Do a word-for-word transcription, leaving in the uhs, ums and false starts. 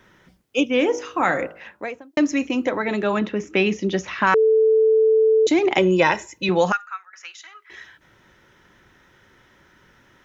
It is hard, right? Sometimes we think that we're going to go into a space and just have, and yes, you will have conversation,